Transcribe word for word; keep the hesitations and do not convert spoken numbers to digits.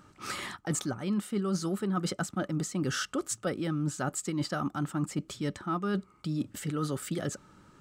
Als Laienphilosophin habe ich erstmal ein bisschen gestutzt bei Ihrem Satz, den ich da am Anfang zitiert habe. Die Philosophie als